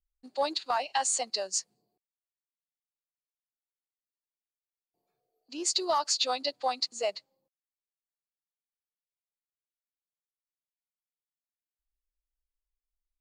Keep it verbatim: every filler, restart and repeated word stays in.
point Y as centers. These two arcs joined at point Z.